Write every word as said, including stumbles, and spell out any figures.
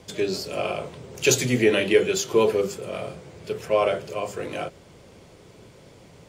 Because uh, just to give you an idea of the scope of uh, the product offering, uh,